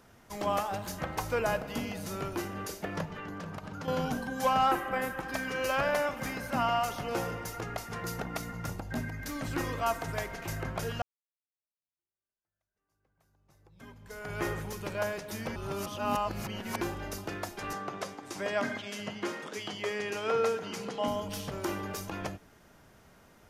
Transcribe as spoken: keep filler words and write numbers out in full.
Te la disent. Pourquoi peins-tu leur visage toujours avec la... Que voudrais-tu jamais faire qui prier le dimanche?